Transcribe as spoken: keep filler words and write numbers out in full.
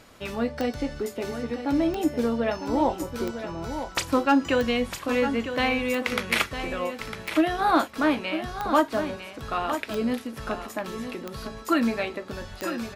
もう一回チェックしたりするためにプログラムを持っていきます。双眼鏡です。これ絶対いるやつなんですけど、これは前ねおばあちゃんのやつとか家のやつ使ってたんですけど、すっごい目が痛くなっちゃう